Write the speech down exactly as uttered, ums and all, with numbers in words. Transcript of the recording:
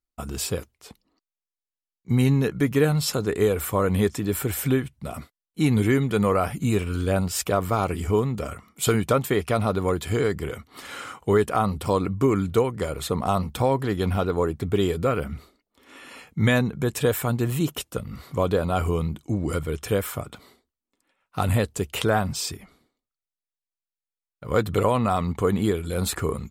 hade sett. Min begränsade erfarenhet i det förflutna inrymde några irländska varghundar som utan tvekan hade varit högre och ett antal bulldoggar som antagligen hade varit bredare. Men beträffande vikten var denna hund oöverträffad. Han hette Clancy. Det var ett bra namn på en irländsk hund.